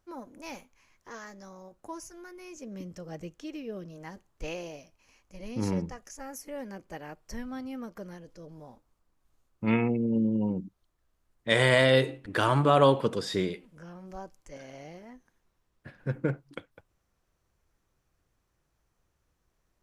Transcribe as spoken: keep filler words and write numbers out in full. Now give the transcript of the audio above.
もうね、あのコースマネージメントができるようになって、で練習うん。たくさんするようになったらあっという間に上手くなると思うーん。えー、頑張ろう、今年。う。頑張って。